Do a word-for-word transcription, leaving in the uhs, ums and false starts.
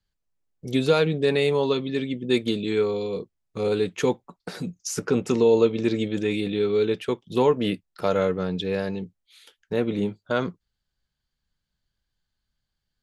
Güzel bir deneyim olabilir gibi de geliyor. Böyle çok sıkıntılı olabilir gibi de geliyor. Böyle çok zor bir karar bence. Yani ne bileyim hem